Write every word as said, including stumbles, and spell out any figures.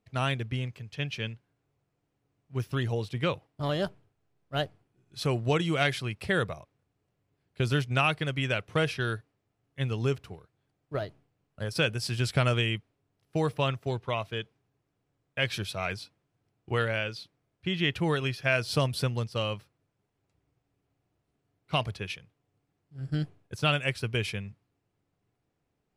nine to be in contention with three holes to go. Oh, yeah. Right. So what do you actually care about? Because there's not going to be that pressure in the Live Tour. Right. Like I said, this is just kind of a for fun, for profit exercise, whereas P G A Tour at least has some semblance of competition. Mm-hmm. It's not an exhibition.